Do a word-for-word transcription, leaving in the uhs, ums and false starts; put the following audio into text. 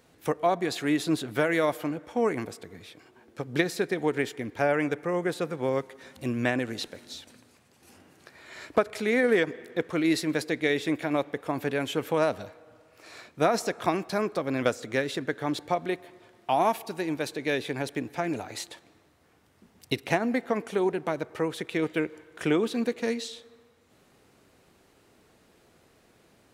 For obvious reasons, very often a poor investigation. Publicity would risk impairing the progress of the work in many respects. But clearly, a police investigation cannot be confidential forever. Thus, the content of an investigation becomes public after the investigation has been finalized. It can be concluded by the prosecutor closing the case,